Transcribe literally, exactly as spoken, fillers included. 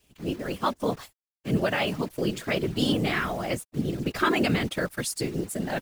it can be very helpful. And what I hopefully try to be now as, you know, becoming a mentor for students in the